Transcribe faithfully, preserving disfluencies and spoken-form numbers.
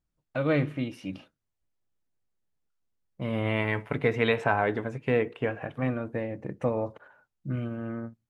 Algo difícil. Eh, porque si le sabe, yo pensé que, que iba a ser menos de, de todo. Mm,